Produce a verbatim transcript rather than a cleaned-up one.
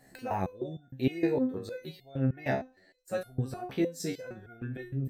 Klar, Ruhm, Ehe und unser Ich wollen mehr. Seit Homo sapiens sich an Höhlenwänden